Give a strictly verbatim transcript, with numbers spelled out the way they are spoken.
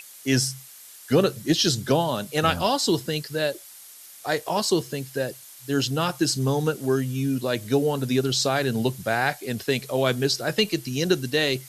is gonna, it's just gone. And yeah. I also think that, I also think that there's not this moment where you like go on to the other side and look back and think, oh, I missed. I think at the end of the day,